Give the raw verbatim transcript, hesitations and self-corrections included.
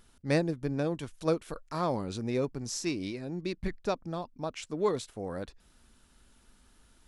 Men have been known to float for hours in the open sea and be picked up not much the worse for it.